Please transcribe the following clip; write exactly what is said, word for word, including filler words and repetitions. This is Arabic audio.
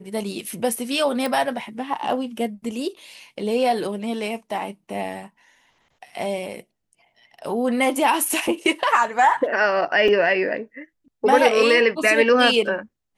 ده ليه. في- بس في اغنيه بقى انا بحبها قوي بجد ليه، اللي هي الاغنيه اللي هي بتاعت آه، آه، والنادي على الصعيد عارفه اه، ايوه ايوه ايوه. وبرضه اسمها الاغنيه ايه، اللي مصر بيعملوها في كتير.